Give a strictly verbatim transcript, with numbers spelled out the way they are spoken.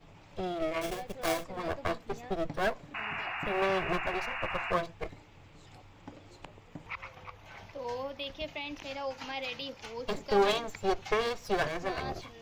y la vida que está haciendo la parte espiritual tiene, me parece un poco fuerte। तो देखिए friends, मेरा उपमा ready हो चुका है। Estuve en siete ciudades del mundo।